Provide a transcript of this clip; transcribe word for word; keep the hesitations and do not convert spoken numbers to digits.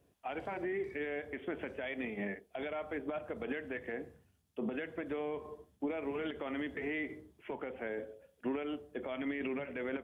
आरिफा जी, इसमें सच्चाई नहीं है। अगर आप इस बार का बजट देखें तो बजट पे जो पूरा रूरल इकोनॉमी पे ही फोकस है, रूरल इकोनॉमी, रूरल डेवलपमेंट